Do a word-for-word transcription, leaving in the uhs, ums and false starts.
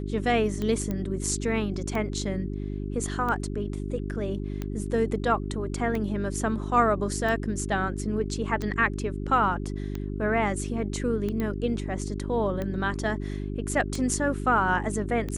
Gervais listened with strained attention. His heart beat thickly, as though the doctor were telling him of some horrible circumstance in which he had an active part, whereas he had truly no interest at all in the matter, except in so far as events